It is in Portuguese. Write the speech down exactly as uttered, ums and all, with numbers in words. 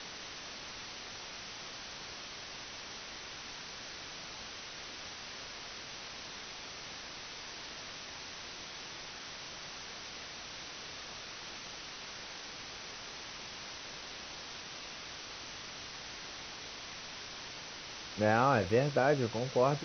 Não, é verdade, eu concordo